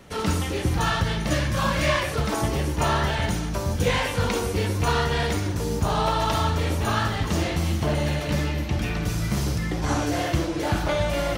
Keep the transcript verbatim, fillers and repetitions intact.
Jest Panem tylko Jezus, jest Panem, Jezus jest Panem, On jest Panem ziemi tej. Alleluja,